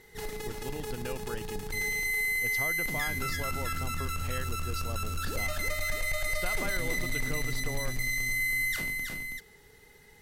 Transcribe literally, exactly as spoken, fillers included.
with little to no break-in period. It's hard to find this level of comfort paired with this level of stuff. Stop by your local Dakova store